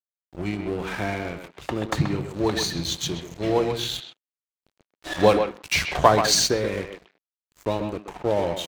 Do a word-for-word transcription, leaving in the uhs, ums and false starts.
we will have plenty of voices to voice what Christ said from the cross